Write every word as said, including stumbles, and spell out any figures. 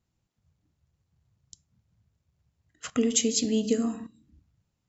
включить видео